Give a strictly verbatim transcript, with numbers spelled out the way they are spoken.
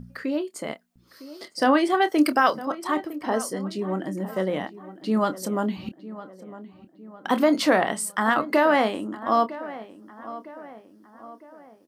create it. So I want you to have a think about so what type of person do you want as an affiliate. Do you want someone who do you want someone who adventurous and outgoing, or